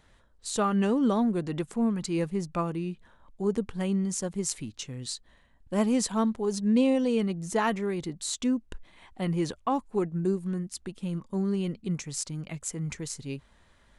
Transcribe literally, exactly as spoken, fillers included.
saw no longer the deformity of his body or the plainness of his features, that his hump was merely an exaggerated stoop, and his awkward movements became only an interesting eccentricity.